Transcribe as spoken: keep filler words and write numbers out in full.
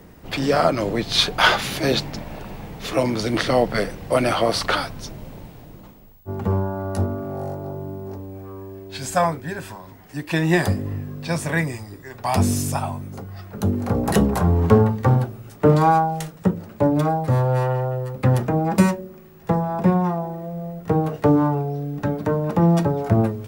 piano which I fetched from Zimhlope on a horse cart. She sounds beautiful. You can hear it, just ringing bass sound.